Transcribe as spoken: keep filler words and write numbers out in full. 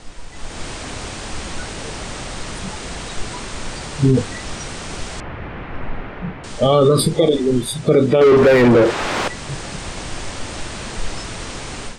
اه ده سكر، السكر الدايت باين ده.